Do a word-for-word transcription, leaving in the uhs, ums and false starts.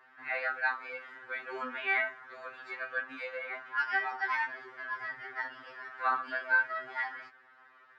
कोई दूर नहीं है, दो नीचे नंबर दिए गए हैं। अगर वो कनेक्ट करना चाहते हैं तभी लेना।